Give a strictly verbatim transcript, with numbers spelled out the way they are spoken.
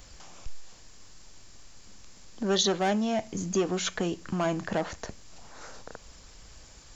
Выживание с девушкой майнкрафт.